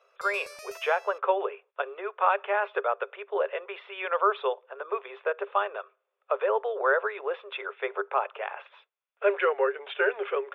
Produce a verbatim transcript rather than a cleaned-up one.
Green with Jacqueline Coley, a new podcast about the people at N B C Universal and the movies that define them. Available wherever you listen to your favorite podcasts. I'm Joe Morgenstern, the film